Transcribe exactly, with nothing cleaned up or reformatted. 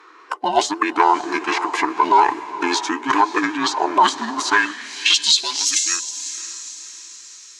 It will also be down in the description below. These two GitHub pages are mostly the same, just as well as it is.